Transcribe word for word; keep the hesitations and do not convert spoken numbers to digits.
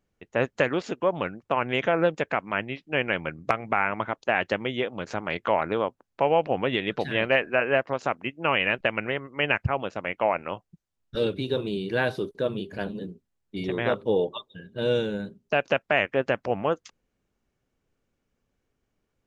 แต่แต่รู้สึกว่าเหมือนตอนนี้ก็เริ่มจะกลับมานิดหน่อยหน่อยเหมือนบางๆมาครับแต่อาจจะไม่เยอะเหมือนสมัยก่อนหรือแบบเพราะว่าผมว่าอย่างนี้ผมใช่ยังได้ได้ได้โทรศัพท์นิดหน่อยนะแต่มันไม่ไม่หนักเท่าเหมือนสมัยก่อนเนาะเออพี่ก็มีล่าสุดก็มีครั้งหนึ่งอยู่ใช่ไหมครับก็โผล่เข้ามาเออแต่แต่แปลกเลยแต่ผมว่า